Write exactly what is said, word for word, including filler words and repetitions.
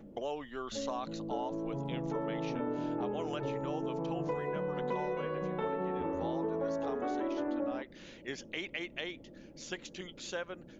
blow your socks off with information. I want to let you know the toll-free number to call in if you want to get involved in this conversation tonight is eight eight eight, six two seven,